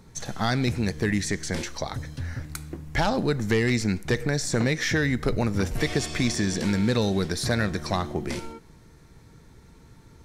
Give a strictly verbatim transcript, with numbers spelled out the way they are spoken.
I'm making a thirty-six inch clock. Pallet wood varies in thickness, so make sure you put one of the thickest pieces in the middle where the center of the clock will be.